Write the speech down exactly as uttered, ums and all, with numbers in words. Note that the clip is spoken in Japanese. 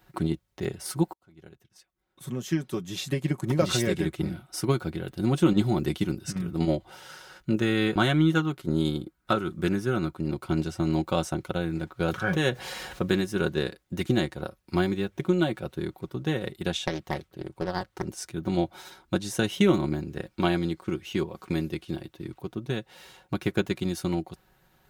国ってすごく限られてるんですよ。その手術を実施できる国が限られてる。実施できる国がすごい限られてる。もちろん日本はできるんですけれども、うん、でマイアミにいた時にあるベネズエラの国の患者さんのお母さんから連絡があって、はい、ベネズエラでできないからマイアミでやってくんないかということでいらっしゃりたいということがあったんですけれども、まあ、実際費用の面でマイアミに来る費用は工面できないということで、まあ、結果的にその